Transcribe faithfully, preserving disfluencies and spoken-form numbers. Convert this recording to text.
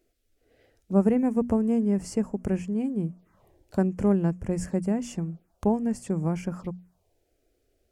Во время выполнения всех упражнений контроль над происходящим полностью в ваших руках.